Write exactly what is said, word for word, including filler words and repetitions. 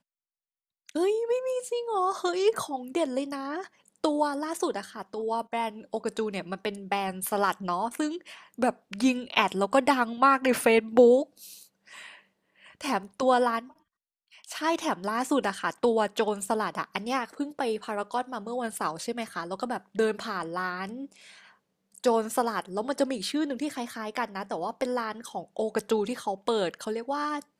เฮ้ยไม่มีจริงเหรอเฮ้ยของเด็ดเลยนะตัวล่าสุดอะค่ะตัวแบรนด์โอกาจูเนี่ยมันเป็นแบรนด์สลัดเนาะซึ่งแบบยิงแอดแล้วก็ดังมากใน เฟซบุ๊ก แถมตัวร้านใช่แถมล่าสุดอะค่ะตัวโจรสลัดอะอันเนี้ยเพิ่งไปพารากอนมาเมื่อวันเสาร์ใช่ไหมคะแล้วก็แบบเดินผ่านร้านโจรสลัดแล้วมันจะมีอีกชื่อหนึ่งที่คล้ายๆกันนะแต่ว่าเป็นร้านของโอกาจูที่เขาเปิดเขาเรียกว่า